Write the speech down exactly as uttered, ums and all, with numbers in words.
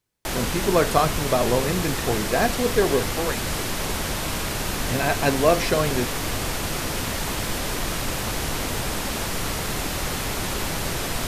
When people are talking about low inventory, that's what they're referring to. And I, I love showing this.